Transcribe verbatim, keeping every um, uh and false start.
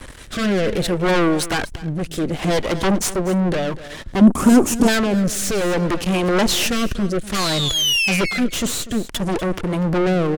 Higher it arose, that wicked head, against the window, then crouched down on the sill and became less sharply defined as the creature stooped to the opening below.